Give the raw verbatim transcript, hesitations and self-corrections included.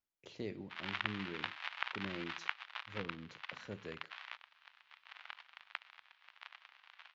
Lliw yng Nghymru gwneud rownd ychydig.